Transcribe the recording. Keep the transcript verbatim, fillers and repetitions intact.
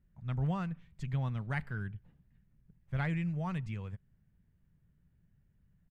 Number one, to go on the record that I didn't want to deal with it.